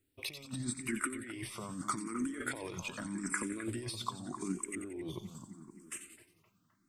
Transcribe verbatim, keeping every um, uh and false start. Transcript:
Obtained his degree from Columbia College and the Columbia School of Journalism.